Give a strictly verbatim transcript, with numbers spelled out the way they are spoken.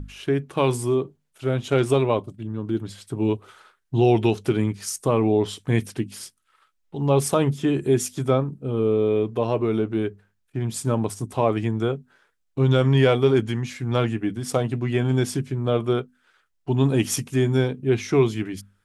şey tarzı franchise'lar vardır. Bilmiyorum, bilir misin? İşte bu Lord of the Rings, Star Wars, Matrix. Bunlar sanki eskiden e, daha böyle bir film sinemasının tarihinde önemli yerler edinmiş filmler gibiydi. Sanki bu yeni nesil filmlerde bunun eksikliğini yaşıyoruz gibi.